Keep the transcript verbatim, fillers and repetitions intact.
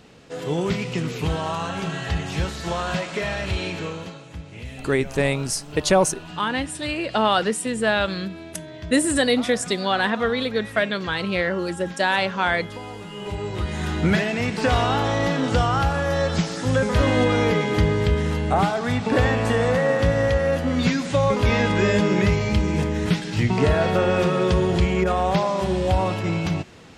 So we can fly just like an eagle. Great things at Chelsea. Honestly, oh, this is um, this is an interesting one. I have a really good friend of mine here who is a die-hard. Many times I slipped away. I repented, and you forgiven me. Together we are walking.